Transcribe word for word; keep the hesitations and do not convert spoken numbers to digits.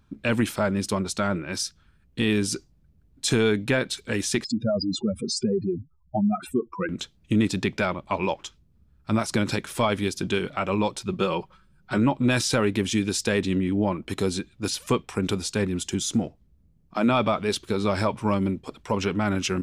every fan needs to understand this, is to get a sixty thousand square foot stadium on that footprint, you need to dig down a lot. And that's going to take five years to do, add a lot to the bill, and not necessarily gives you the stadium you want because the footprint of the stadium is too small. I know about this because I helped Roman put the project manager